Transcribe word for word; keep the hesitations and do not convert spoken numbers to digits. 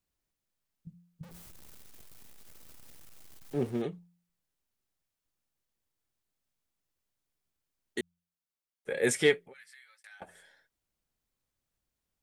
Mhm. Es que, pues,